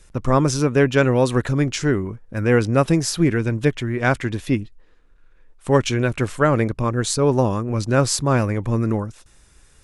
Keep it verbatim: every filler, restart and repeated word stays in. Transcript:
The promises of their generals were coming true, and there is nothing sweeter than victory after defeat. Fortune, after frowning upon her so long, was now smiling upon the north.